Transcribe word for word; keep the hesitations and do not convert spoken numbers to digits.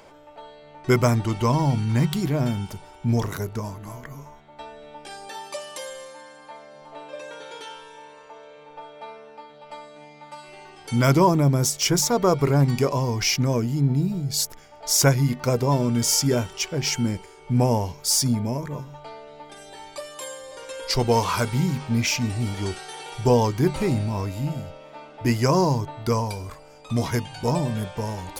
به بند و دام نگیرند مرغ دانا را. ندانم از چه سبب رنگ آشنایی نیست سهی قدان سیه چشم ماه سیما را. چو با حبیب نشینی و باده پیمایی به یاد دار محبان باد